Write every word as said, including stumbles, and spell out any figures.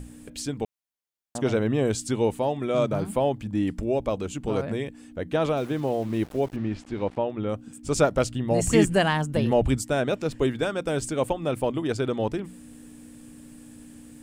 la piscine pour parce que j'avais mis un styrofoam là, mm-hmm. dans le fond puis des poids par-dessus pour ah, le tenir. Ouais. Fait que quand j'ai enlevé mon, mes poids puis mes styrofoams, là, ça, ça parce qu'ils m'ont pris, ils m'ont pris du temps à mettre. Là, c'est pas évident de mettre un styrofoam dans le fond de l'eau, ils essaient de monter.